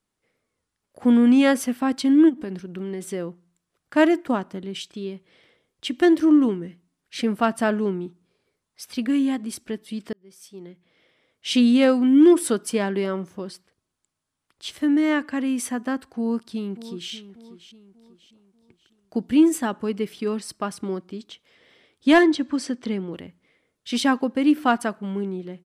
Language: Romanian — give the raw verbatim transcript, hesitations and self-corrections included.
Cununia se face nu pentru Dumnezeu, care toate le știe, ci pentru lume și în fața lumii, strigă ea disprețuită de sine. Și eu nu soția lui am fost, ci femeia care i s-a dat cu ochii închiși. Cuprinsă apoi de fiori spasmodici, ea a început să tremure și și-a acoperit fața cu mâinile.